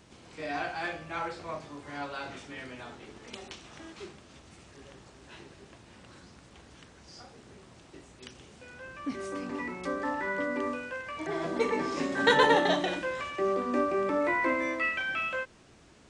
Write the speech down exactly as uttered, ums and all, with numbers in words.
Okay, I, I'm not responsible for how loud this may or may not be. It's thinking.